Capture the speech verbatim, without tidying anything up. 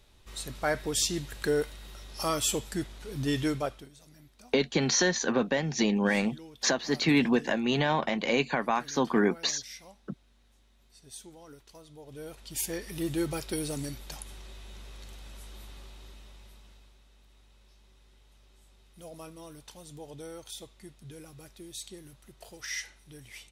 C'est pas impossible que un s'occupe des deux batteuses en même temps. It consists of a benzene ring substituted with amino and A-carboxyl groups. C'est souvent le transbordeur qui fait les deux batteuses en même temps. Normalement, le transbordeur s'occupe de la batteuse qui est le plus proche de lui.